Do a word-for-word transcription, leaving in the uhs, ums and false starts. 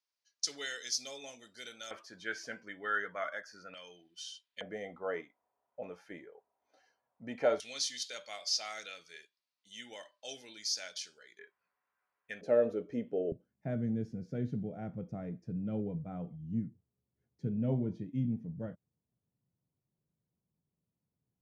to where it's no longer good enough to just simply worry about X's and O's and being great on the field. Because once you step outside of it, you are overly saturated in terms of people having this insatiable appetite to know about you, to know what you're eating for breakfast.